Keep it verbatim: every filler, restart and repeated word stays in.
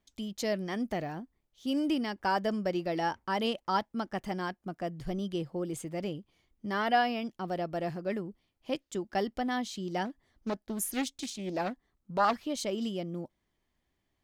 Teacher ನಂತರ, ಹಿಂದಿನ ಕಾದಂಬರಿಗಳ ಅರೆ-ಆತ್ಮಕಥನಾತ್ಮಕ ಧ್ವನಿಗೆ ಹೋಲಿಸಿದರೆ ನಾರಾಯಣ್ ಅವರ ಬರಹಗಳು ಹೆಚ್ಚು ಕಲ್ಪನಾಶೀಲ ಮತ್ತು ಸೃಷ್ಟಿಶೀಲ ಬಾಹ್ಯ ಶೈಲಿಯನ್ನು.